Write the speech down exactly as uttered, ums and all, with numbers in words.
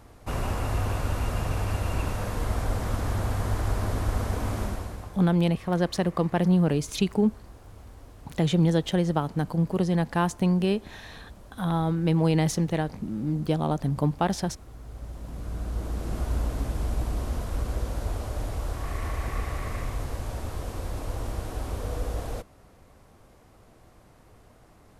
Ona mě nechala zapsat do komparního rejstříku, takže mě začali zvát na konkurzy, na castingy a mimo jiné jsem teda dělala ten kompars.